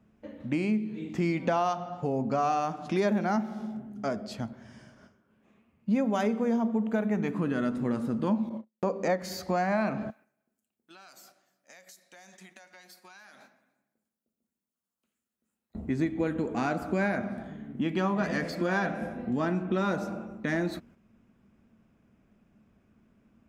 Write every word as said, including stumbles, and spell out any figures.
D theta होगा। Clear है ना? अच्छा, ये y को यहाँ पुट करके देखो जरा थोड़ा सा, तो तो x square plus x tan theta का square is equal to are square. ये क्या होगा? X square one plus ten